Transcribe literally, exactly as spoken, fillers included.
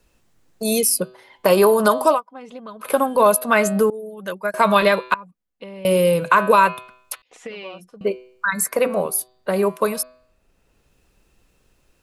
Isso. Daí eu não coloco mais limão, porque eu não gosto mais do, do guacamole a- a- é, aguado. Eu Sei. gosto dele mais cremoso. Daí eu ponho